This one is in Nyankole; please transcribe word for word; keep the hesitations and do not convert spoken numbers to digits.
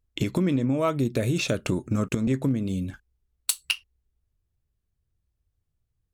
ikumi n'emwe wagita ishatu notunga ikumi n'ina.